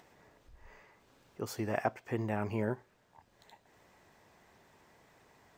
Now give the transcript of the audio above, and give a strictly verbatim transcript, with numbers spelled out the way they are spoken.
You'll see the apt pin down here.